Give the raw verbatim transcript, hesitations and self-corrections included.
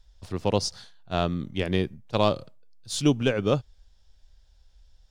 في الفرص. يعني ترى اسلوب لعبه